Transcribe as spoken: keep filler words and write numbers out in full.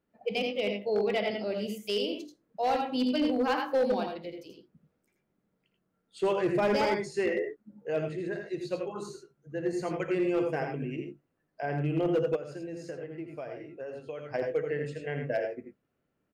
detected COVID at an early stage, or people who have comorbidity? So if I yeah. might say, um, if suppose there is somebody in your family and you know the person is seventy-five, has got hypertension and diabetes,